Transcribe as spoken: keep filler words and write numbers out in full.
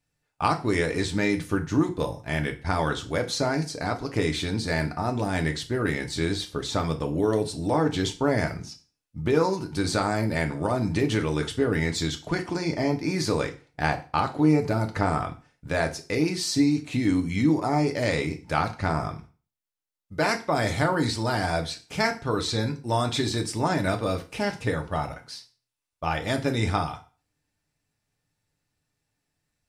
Acquia is made for Drupal, and it powers websites, applications, and online experiences for some of the world's largest brands. Build, design, and run digital experiences quickly and easily at acquia dot com. That's A C Q U I A dot com. Backed by Harry's Labs, CatPerson launches its lineup of cat care products. By Anthony Ha.